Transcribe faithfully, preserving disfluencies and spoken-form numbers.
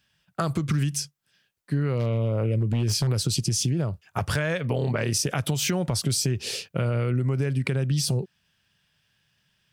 un peu plus vite que euh, la mobilisation de la société civile. Après, bon, bah, c'est attention parce que c'est euh, le modèle du cannabis. On,